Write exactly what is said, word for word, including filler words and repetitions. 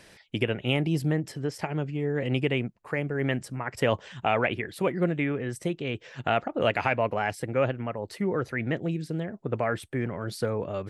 You get an Andes mint this time of year, and you get a cranberry mint mocktail uh, right here. So what you're going to do is take a uh, probably like a highball glass and go ahead and muddle two or three mint leaves in there with a bar spoon or so of